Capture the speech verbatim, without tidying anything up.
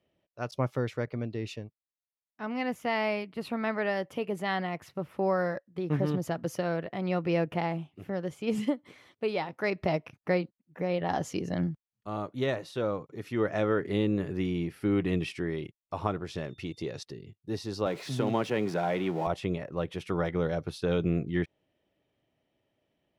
That's my first recommendation. I'm going to say just remember to take a Xanax before the mm-hmm. Christmas episode and you'll be okay for the season. But yeah, great pick. Great, great uh, season. Uh, yeah, so if you were ever in the food industry, one hundred percent P T S D. This is like so much anxiety watching it, like just a regular episode, and you're